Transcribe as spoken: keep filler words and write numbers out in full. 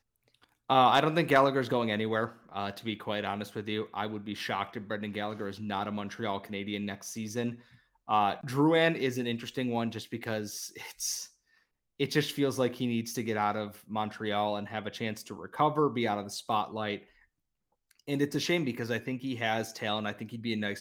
Uh, I don't think Gallagher's going anywhere, uh, to be quite honest with you. I would be shocked if Brendan Gallagher is not a Montreal Canadian next season. Uh, Drouin is an interesting one just because it's it just feels like he needs to get out of Montreal and have a chance to recover, be out of the spotlight. And it's a shame because I think he has talent. I think he'd be a nice